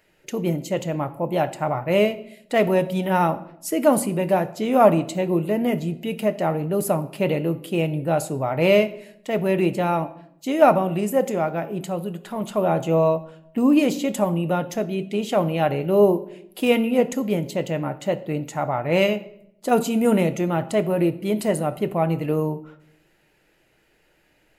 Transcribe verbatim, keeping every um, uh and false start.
ထုတ်ပြန်ချက်ထဲမှာဖော်ပြထားပါတယ်။တိုက်ပွဲပြီးနောက်စစ်ကောင်စီဘက်ကကြေးရွာတွေထဲကိုလက်နက်ကြီးပစ်ခတ်တာတွေလှုပ်ဆောင်ခဲ့တယ်လို့ K N U ကဆိုပါတယ်။တိုက်ပွဲတွေကြောင့်ကြေးရွာပေါင်း၄၁ရွာကအိမ်ထောင်စုတစ်ထောင်ခြောက်ရာကျော်လူဦးရေရှစ်ထောင်နီးပါးထွက်ပြေးတေးရှောင်နေရတယ်လို့ K N U ရဲ့ထုတ်ပြန်ချက်ထဲမှာထည့်သွင်းထားပါတယ်။ကြောက်ကြီးမြို့နယ်အတွင်းမှာတိုက်ပွဲတွေပြင်းထန်စွာဖြစ်ပွားနေတယ်လို့